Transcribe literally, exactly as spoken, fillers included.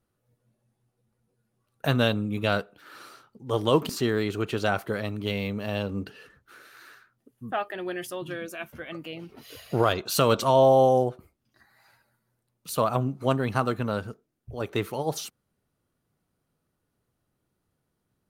And then you got the Loki series, which is after Endgame, and Falcon and Winter Soldier is after Endgame. Right. So it's all. So I'm wondering how they're gonna like. They've all.